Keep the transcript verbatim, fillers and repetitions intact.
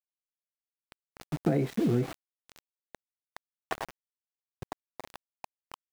basically.